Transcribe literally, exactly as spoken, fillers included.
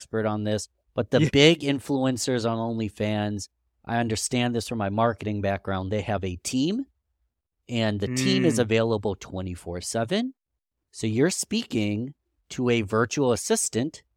expert on this, but the yeah. big influencers on OnlyFans, I understand this from my marketing background, they have a team, and the mm. team is available twenty-four seven. So you're speaking to a virtual assistant